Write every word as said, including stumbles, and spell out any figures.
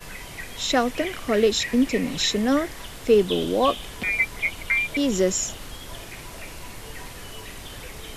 Shelton College International, Faber Walk, Ezes.